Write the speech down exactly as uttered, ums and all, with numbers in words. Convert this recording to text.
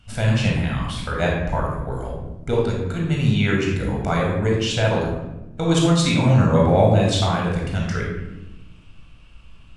Fanchon House for that part of the world, built a good many years ago by a rich settler who was once the owner of all that side of the country.